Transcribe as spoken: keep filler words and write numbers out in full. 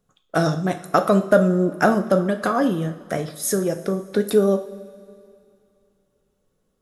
Ờ, mà ở Kon Tum, ở Kon Tum nó có gì vậy? Tại xưa giờ tôi tôi chưa.